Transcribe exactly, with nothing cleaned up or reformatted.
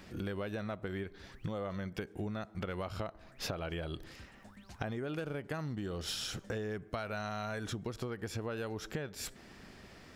le vayan a pedir nuevamente una rebaja salarial. A nivel de recambios, eh, para el supuesto de que se vaya Busquets,